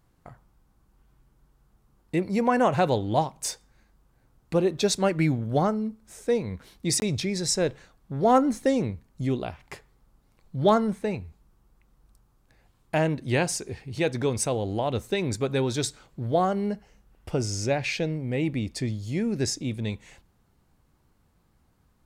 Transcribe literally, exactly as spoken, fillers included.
It, you might not have a lot, but it just might be one thing. You see, Jesus said, one thing you lack. One thing. And yes, he had to go and sell a lot of things, but there was just one possession maybe to you this evening